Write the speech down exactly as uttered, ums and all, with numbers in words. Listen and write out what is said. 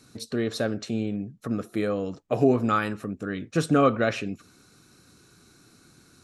It's three of seventeen from the field, zero of nine from three. Just no aggression.